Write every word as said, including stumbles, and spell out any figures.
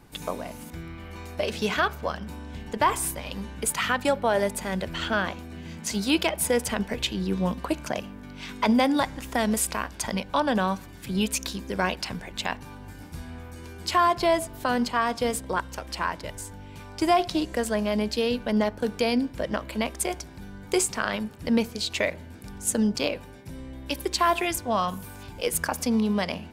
with. But if you have one, the best thing is to have your boiler turned up high, so you get to the temperature you want quickly, and then let the thermostat turn it on and off for you to keep the right temperature. Chargers, phone chargers, laptop chargers. Do they keep guzzling energy when they're plugged in but not connected? This time, the myth is true. Some do. If the charger is warm, it's costing you money,